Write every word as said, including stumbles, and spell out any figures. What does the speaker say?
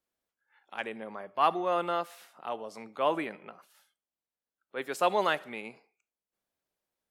I didn't know my Bible well enough. I wasn't godly enough. But if you're someone like me,